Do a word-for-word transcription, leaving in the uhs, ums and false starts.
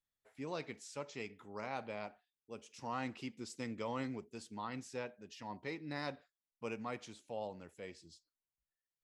feel like it's such a grab at, let's try and keep this thing going with this mindset that Sean Payton had, but it might just fall in their faces.